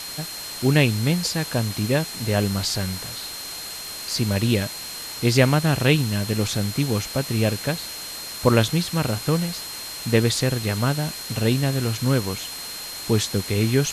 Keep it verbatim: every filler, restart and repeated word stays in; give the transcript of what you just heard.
una inmensa cantidad de almas santas. Si María es llamada reina de los antiguos patriarcas, por las mismas razones debe ser llamada reina de los nuevos, puesto que ellos